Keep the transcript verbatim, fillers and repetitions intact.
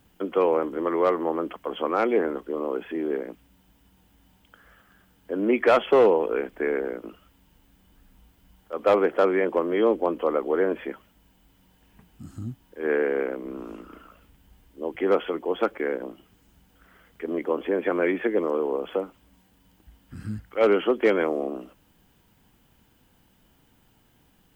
En primer lugar, momentos personales en los que uno decide. En mi caso, este, tratar de estar bien conmigo en cuanto a la coherencia. Uh-huh. Eh, no quiero hacer cosas que, que mi conciencia me dice que no debo hacer. Uh-huh. Claro, eso tiene un